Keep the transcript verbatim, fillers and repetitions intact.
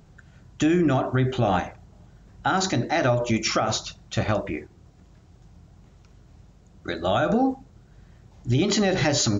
Do not reply. Ask an adult you trust to help you. Reliable? The internet has some